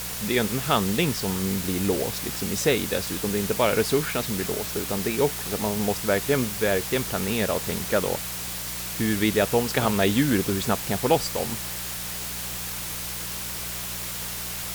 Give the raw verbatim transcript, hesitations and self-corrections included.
det är inte en handling som blir låst liksom i sig dessutom. Det är inte bara resurserna som blir låsta, utan det är också så att man måste verkligen, verkligen planera och tänka då. Hur vill jag att de ska hamna i djuret och hur snabbt kan jag få loss dem?